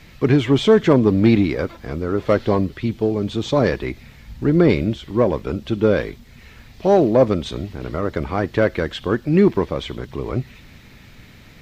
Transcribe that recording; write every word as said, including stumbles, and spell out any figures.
But his research on the media and their effect on people and society remains relevant today. Paul Levinson, an American high-tech expert, knew Professor McLuhan.